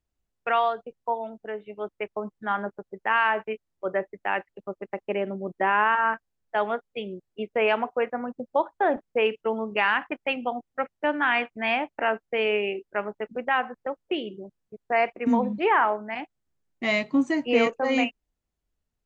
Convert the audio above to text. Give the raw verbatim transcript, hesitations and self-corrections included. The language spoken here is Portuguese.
prós e contras de você continuar na sua cidade ou da cidade que você está querendo mudar. Então, assim, isso aí é uma coisa muito importante, você ir para um lugar que tem bons profissionais, né, para você, para você cuidar do seu filho. Isso é Sim. primordial, né? É, com E eu certeza. também.